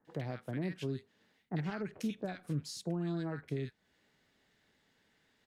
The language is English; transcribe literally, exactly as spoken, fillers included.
to have financially, and how to keep that from spoiling our kids.